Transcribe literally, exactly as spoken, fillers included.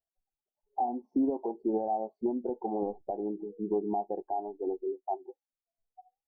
Han sido considerados siempre como los parientes vivos más cercanos de los elefantes.